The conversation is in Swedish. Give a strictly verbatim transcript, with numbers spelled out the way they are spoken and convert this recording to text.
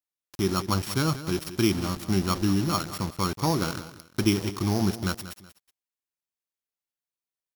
till att man köper sprillans nya bilar som företagare, för det är ekonomiskt mest